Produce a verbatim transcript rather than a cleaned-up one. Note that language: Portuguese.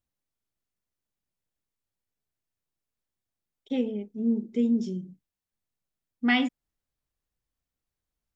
Que entendi. Mas